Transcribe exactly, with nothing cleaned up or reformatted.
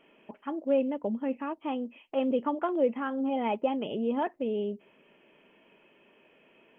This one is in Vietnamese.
Cuộc sống của em nó cũng hơi khó khăn. Em thì không có người thân hay là cha mẹ gì hết, vì